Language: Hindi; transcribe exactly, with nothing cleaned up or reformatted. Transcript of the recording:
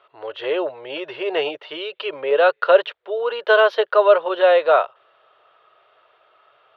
मुझे उम्मीद ही नहीं थी कि मेरा खर्च पूरी तरह से कवर हो जाएगा।